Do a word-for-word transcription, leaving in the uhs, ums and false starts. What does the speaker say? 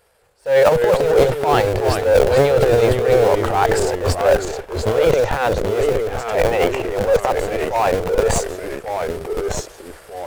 So unfortunately what you find is that when you're doing these ring rock cracks, is that the leading hand using this technique, it works absolutely fine, but this